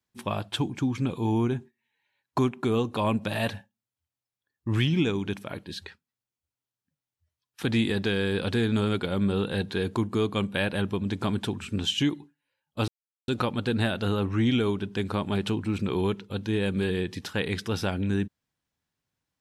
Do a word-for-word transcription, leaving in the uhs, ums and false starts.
fra to tusind og otte, Good Girl Gone Bad, Reloaded faktisk. Fordi at, øh, og det er noget at gøre med, at uh, Good Girl Gone Bad albumet, det kom i to tusind og syv, og så kommer den her, der hedder Reloaded, den kommer i to tusind og otte, og det er med de tre ekstra sange nede i